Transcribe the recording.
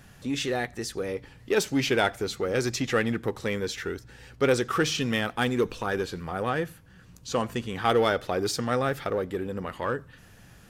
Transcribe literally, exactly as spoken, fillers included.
You should act this way. Yes, we should act this way. As a teacher, I need to proclaim this truth. But as a Christian man, I need to apply this in my life. So I'm thinking, how do I apply this in my life? How do I get it into my heart?